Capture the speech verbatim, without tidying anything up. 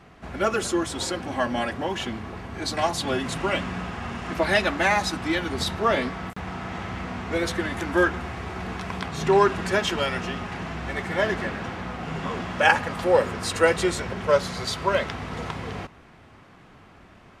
Another source of simple harmonic motion is an oscillating spring. If I hang a mass at the end of the spring, then it's going to convert stored potential energy into kinetic energy. Back and forth. It stretches and compresses the spring.